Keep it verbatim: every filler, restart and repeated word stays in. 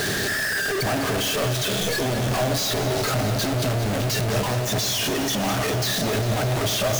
Microsoft will also come to dominate the Office Suite market with Microsoft